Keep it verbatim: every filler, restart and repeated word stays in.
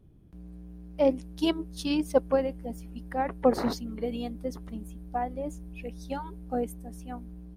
El kimchi se puede clasificar por sus ingredientes principales, región o estación.